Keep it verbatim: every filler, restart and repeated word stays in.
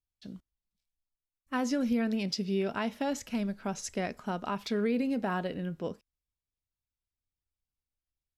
As you'll hear in the interview, I first came across Skirt Club after reading about it in a book.